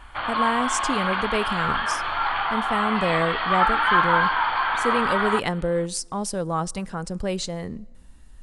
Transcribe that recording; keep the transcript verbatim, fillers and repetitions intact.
At last he entered the bakehouse, and found there Robert Cruder, sitting over the embers, also lost in contemplation.